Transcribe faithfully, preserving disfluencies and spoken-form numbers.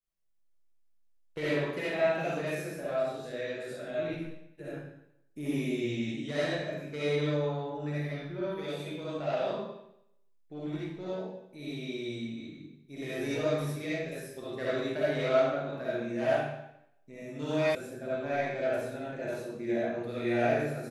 Pero qué tantas veces te va a suceder eso en la vida. Y, y ya le platiqué yo un ejemplo. Yo soy contador público y, y les digo a mis clientes, porque ahorita llevar una contabilidad eh, no es presentar una declaración ante las autoridades,